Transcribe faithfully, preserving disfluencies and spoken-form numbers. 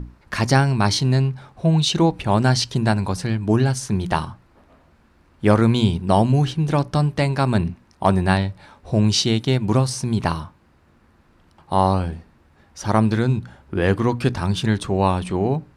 가장 맛있는 홍시로 변화시킨다는 것을 몰랐습니다. 여름이 너무 힘들었던 땡감은 어느 날 홍시에게 물었습니다. 아, 사람들은 왜 그렇게 당신을 좋아하죠?